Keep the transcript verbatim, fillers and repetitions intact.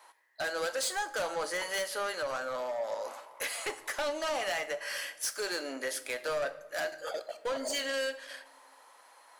あの私なんかはもう全然そういうのはあの考えないで作るんですけど、あ豚汁